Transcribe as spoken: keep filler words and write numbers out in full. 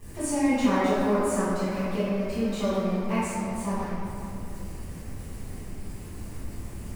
The officer in charge of Fort Sumter had given the two children an excellent supper.